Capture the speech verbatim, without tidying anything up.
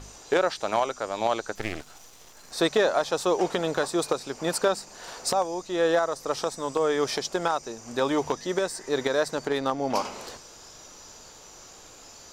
ir aštuoniolika, vienuolika, trylika. Sveiki, aš esu ūkininkas Justas Lipnickas. Savo ūkyje Jaros trąšas naudoju jau šešti metai dėl jų kokybės ir geresnio prieinamumo.